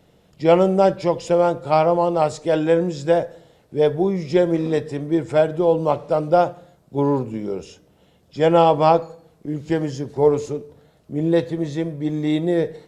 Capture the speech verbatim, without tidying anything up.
Canından çok seven kahraman askerlerimizle ve bu yüce milletin bir ferdi olmaktan da gurur duyuyoruz. Cenab-ı Hak ülkemizi korusun, milletimizin birliğini